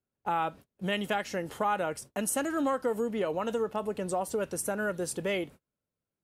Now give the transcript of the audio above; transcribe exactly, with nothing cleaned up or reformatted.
uh, manufacturing products. And Senator Marco Rubio, one of the Republicans also at the center of this debate,